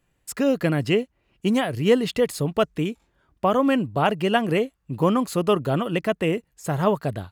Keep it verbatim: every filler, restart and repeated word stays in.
ᱨᱟᱹᱥᱠᱟᱹ ᱟᱠᱟᱱᱟ ᱡᱮ, ᱤᱧᱟᱹᱜ ᱨᱤᱭᱮᱞ ᱮᱥᱴᱮᱴ ᱥᱚᱢᱯᱚᱛᱛᱤ ᱯᱟᱨᱚᱢᱮᱱ ᱵᱟᱨ ᱜᱮᱞᱟᱝ ᱨᱮ ᱜᱚᱱᱚᱝ ᱥᱚᱫᱚᱨ ᱜᱟᱱᱚᱜ ᱞᱮᱠᱟᱛᱮ ᱥᱟᱨᱦᱟᱣ ᱟᱠᱟᱫᱟ ᱾